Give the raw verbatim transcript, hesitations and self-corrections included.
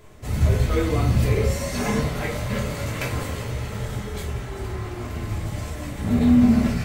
I'll show you one case. I